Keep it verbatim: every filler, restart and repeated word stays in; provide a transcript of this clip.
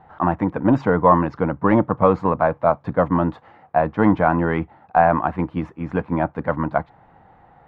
And I think that Minister O'Gorman is going to bring a proposal about that to government uh, during January. Um, I think he's, he's looking at the government act.